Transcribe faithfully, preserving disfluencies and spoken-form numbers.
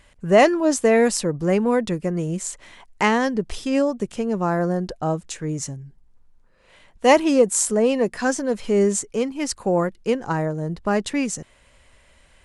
Then was there Sir Blamor de Ganys, and appealed the King of Ireland of treason, that he had slain a cousin of his in his court in Ireland by treason.